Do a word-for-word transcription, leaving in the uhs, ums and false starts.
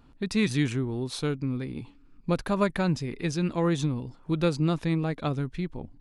It is usual, certainly, but Cavalcanti is an original who does nothing like other people.